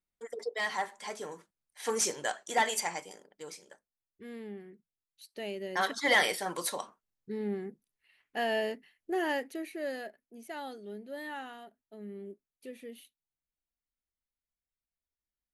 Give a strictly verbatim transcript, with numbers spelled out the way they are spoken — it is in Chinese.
在这边还还挺风行的，意大利菜还挺流行的。嗯，对对，然后质量也算不错。嗯，呃，那就是你像伦敦啊，嗯，就是